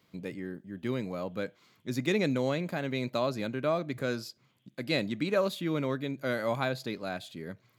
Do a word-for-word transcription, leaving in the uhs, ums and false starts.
that you're you're doing well. But is it getting annoying kind of being thought as the underdog? Because, again, you beat L S U and Oregon or Ohio State last year.